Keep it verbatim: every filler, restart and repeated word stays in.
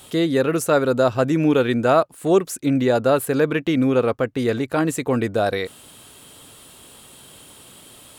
K ಎರಡು ಸಾವಿರದ ಹದಿಮೂರರಿಂದ ಫೋರ್ಬ್ಸ್ ಇಂಡಿಯಾದ ಸೆಲೆಬ್ರಿಟಿ ನೂರರ ಪಟ್ಟಿಯಲ್ಲಿ ಕಾಣಿಸಿಕೊಂಡಿದ್ದಾರೆ.